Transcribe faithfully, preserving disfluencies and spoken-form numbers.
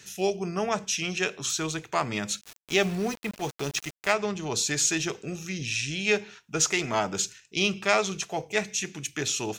fogo não atinja os seus equipamentos. E é muito importante que cada um de vocês seja um vigia das queimadas. E em caso de qualquer tipo de pessoa